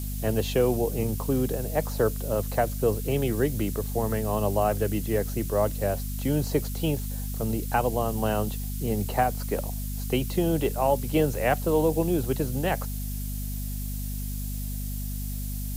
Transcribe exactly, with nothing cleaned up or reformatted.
and the show will include an excerpt of Catskill's Amy Rigby performing on a live W G X C broadcast June sixteenth from the Avalon Lounge in Catskill. Stay tuned, it all begins after the local news, which is next.